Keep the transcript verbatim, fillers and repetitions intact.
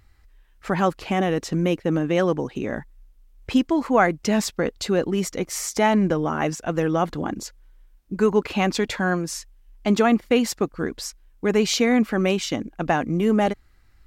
for Health Canada to make them available here. People who are desperate to at least extend the lives of their loved ones. Google cancer terms and join Facebook groups where they share information about new medicine.